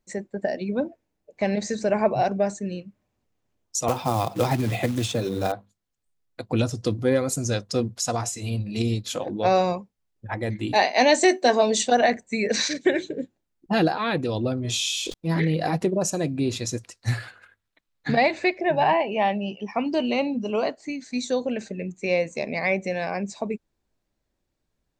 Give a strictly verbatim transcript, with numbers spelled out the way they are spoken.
ستة تقريبا. كان نفسي بصراحة أبقى أربع سنين. صراحة الواحد ما بيحبش ال- الكليات الطبية مثلا زي الطب سبع سنين ليه إن شاء الله اه. الحاجات دي. أنا ستة فمش فارقة كتير. لا لا عادي والله، مش يعني اعتبرها سنة الجيش يا ستي. ما هي الفكرة بقى، يعني الحمد لله إن دلوقتي في شغل في الامتياز، يعني عادي. أنا عندي صحابي